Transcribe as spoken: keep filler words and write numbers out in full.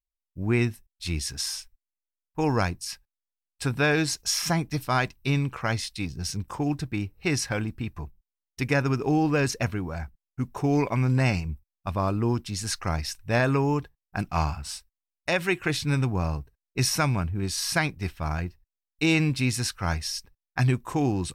with Jesus. Paul writes, to those sanctified in Christ Jesus and called to be his holy people, together with all those everywhere who call on the name of our Lord Jesus Christ, their Lord and ours. Every Christian in the world is someone who is sanctified in Jesus Christ and who calls